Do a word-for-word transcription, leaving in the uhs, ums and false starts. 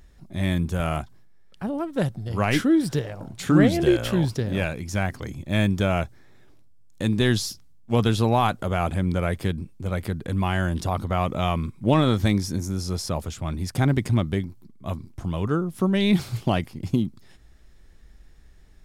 And uh, I love that name, right? Truesdale. Truesdale. Randy Truesdale. Yeah, exactly. And uh, and there's well, there's a lot about him that I could that I could admire and talk about. Um, one of the things is this is a selfish one. He's kind of become a big a promoter for me. Like he